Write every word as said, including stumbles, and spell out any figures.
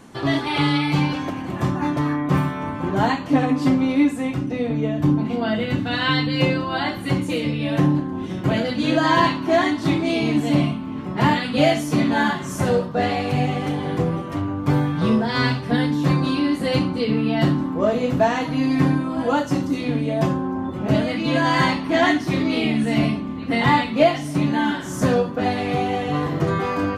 Like country music, do ya? What if I do? What's it to you? Well, if you like country music, I guess you're not so bad. You like country music, do ya? What if I do? What's it to ya? Well, if you like country music, I guess you're not so bad.